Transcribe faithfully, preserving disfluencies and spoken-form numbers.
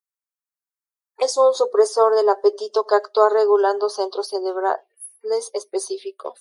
Es un supresor del apetito que actúa regulando centros cerebrales específicos.